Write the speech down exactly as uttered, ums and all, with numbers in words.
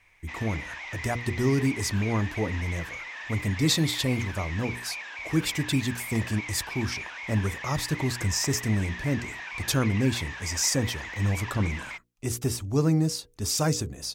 corner, adaptability is more important than ever. When conditions change without notice, quick strategic thinking is crucial. And with obstacles consistently impending, determination is essential in overcoming them. It's this willingness, decisiveness,